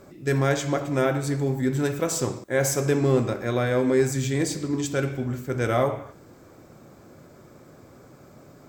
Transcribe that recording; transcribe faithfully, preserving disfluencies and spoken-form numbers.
demais maquinários envolvidos na infração. Essa demanda ela é uma exigência do Ministério Público Federal